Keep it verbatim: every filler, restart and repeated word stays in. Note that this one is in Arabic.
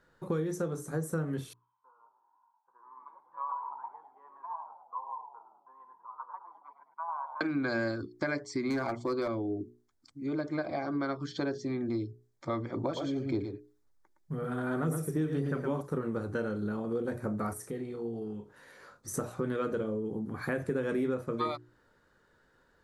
كويسة بس حاسسها مش. كان ثلاث سنين على الفاضي، او يقول لك لا يا عم انا اخش ثلاث سنين ليه؟ فما بيحبوهاش عشان كده. ناس كتير بيحبوا أكتر من بهدلة، اللي هو بيقول لك هبقى عسكري وبيصحوني بدري وحاجات كده غريبة فبي.